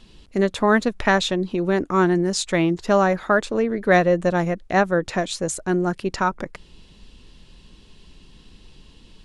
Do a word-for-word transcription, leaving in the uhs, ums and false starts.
In a torrent of passion he went on in this strain till I heartily regretted that I had ever touched this unlucky topic.